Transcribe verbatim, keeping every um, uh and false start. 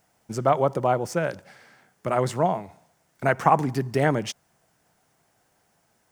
It's about what the Bible said. But I was wrong, and I probably did damage.